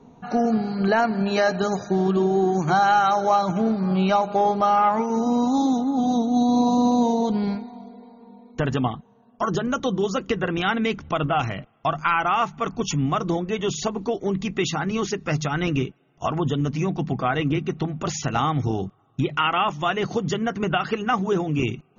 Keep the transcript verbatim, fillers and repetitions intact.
لم يدخلوها وهم يطمعون। तर्जमा, और जन्नत और दोज़ख के दरमियान में एक पर्दा है और आराफ पर कुछ मर्द होंगे जो सबको उनकी पेशानियों से पहचानेंगे और वो जन्नतियों को पुकारेंगे कि तुम पर सलाम हो। ये आराफ वाले खुद जन्नत में दाखिल न हुए होंगे